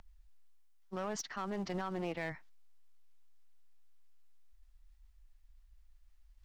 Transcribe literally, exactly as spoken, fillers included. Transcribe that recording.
Lowest common denominator.